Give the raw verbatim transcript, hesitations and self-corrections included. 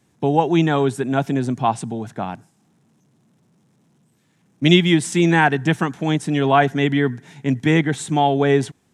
But what we know is that nothing is impossible with God. Many of you have seen that at different points in your life, maybe you're in big or small ways.